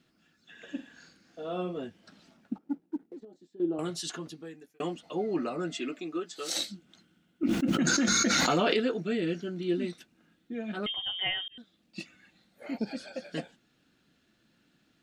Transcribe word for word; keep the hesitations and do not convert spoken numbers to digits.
Oh, man. It's nice to see Lawrence has come to be in the films. Oh, Lawrence, you're looking good, sir. I like your little beard under your lip. Yeah.